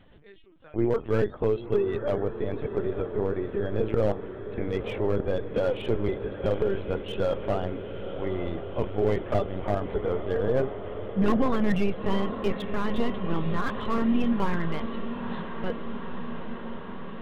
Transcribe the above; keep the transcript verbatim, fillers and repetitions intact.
We work very closely uh, with the Antiquities Authority here in Israel to make sure that uh, should we discover such uh, finds, we avoid causing harm to those areas. Noble Energy says its project will not harm the environment, but